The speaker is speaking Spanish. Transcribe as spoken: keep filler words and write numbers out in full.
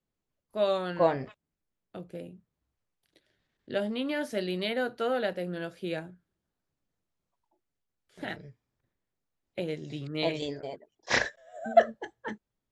Con, Con. ok. Los niños, el dinero, todo la tecnología. Ja, mm, el el dinero. dinero.